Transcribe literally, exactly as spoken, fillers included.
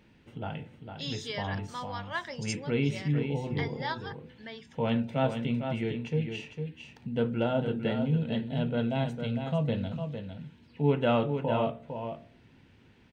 Iger ma wara We praise you, O Lord, for entrusting to your church the blood of the new and everlasting covenant, poured out for